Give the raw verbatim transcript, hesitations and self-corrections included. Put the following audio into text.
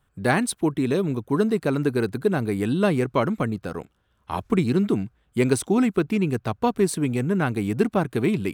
Dance போட்டில உங்க குழந்தை கலந்துக்கறதுக்கு நாங்க எல்லா ஏற்பாடும் பண்ணித் தர்றோம், அப்படி இருந்தும் எங்க ஸ்கூலைப் பத்தி நீங்க தப்பா பேசுவீங்கன்னு நாங்க எதிர்பார்க்கவே இல்லை.